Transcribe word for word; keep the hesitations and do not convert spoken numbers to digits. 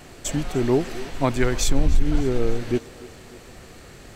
Ensuite l'eau en direction du, euh, des